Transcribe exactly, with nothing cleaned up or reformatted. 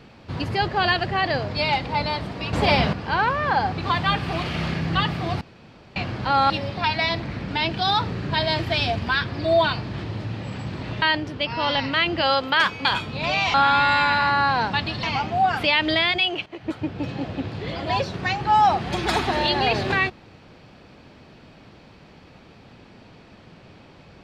You still call avocado? Yeah, Thailand's big sale. Oh. Because not food, not food. Uh, in Thailand, mango, Thailand say ma muang. And they call uh. a mango ma ma. Yeah. Ah. But the yeah. See, I'm learning. English mango. English mango.